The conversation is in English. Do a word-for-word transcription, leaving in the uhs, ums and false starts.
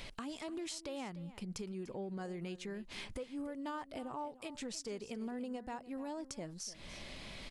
I understand, continued Old Mother Nature, that you are not at all interested in learning about your relatives.